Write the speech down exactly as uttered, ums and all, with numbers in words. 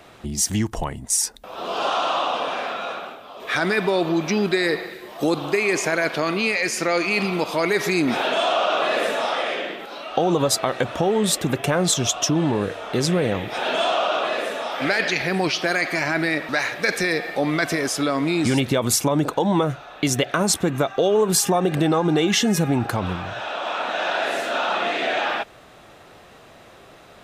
viewpoints. همه با وجود غده سرطانی اسرائیل مخالفیم. All of us are opposed to the cancerous tumor Israel. وجه مشترک همه وحدت امت اسلامی. Unity of Islamic Ummah is the aspect that all of Islamic denominations have in common.